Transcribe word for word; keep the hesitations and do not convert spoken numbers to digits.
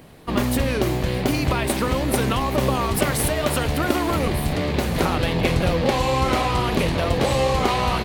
He buys drones and all the bombs. Our sales are through the roof. Come and get the war on, get the war on.